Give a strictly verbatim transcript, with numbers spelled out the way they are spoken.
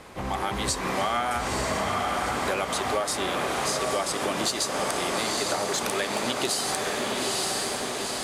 Memahami semua uh, dalam situasi situasi kondisi seperti ini kita harus mulai mengikis